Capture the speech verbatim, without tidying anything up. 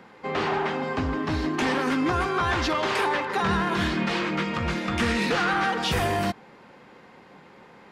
그러면 만족할까? 그렇게